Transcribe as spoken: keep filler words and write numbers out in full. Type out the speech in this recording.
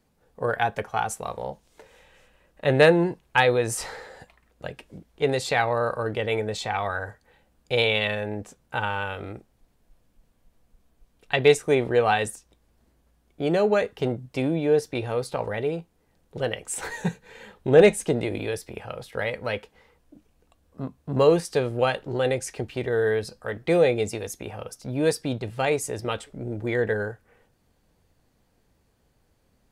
or at the class level. And then I was like in the shower or getting in the shower, and um, I basically realized, you know what can do U S B host already? Linux. Linux can do U S B host, right? Like m most of what Linux computers are doing is U S B host. U S B device is much weirder.